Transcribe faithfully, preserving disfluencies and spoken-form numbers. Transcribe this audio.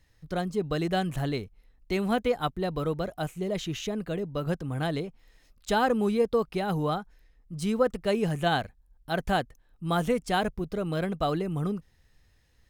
पुत्रांचे बलिदान झाले, तेव्हा ते आपल्याबरोबर असलेल्या शिष्यांकडे बघत म्हणाले, चार मुये तो क्या हुआ, जीवत कई हजार. अर्थात माझे चार पुत्र मरण पावले म्हणून